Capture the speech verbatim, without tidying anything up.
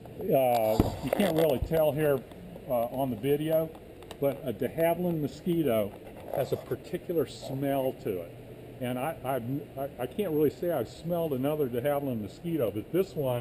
Uh, you can't really tell here uh, on the video, but a de Havilland mosquito has a particular smell to it. And I, I, I can't really say I've smelled another de Havilland mosquito, but this one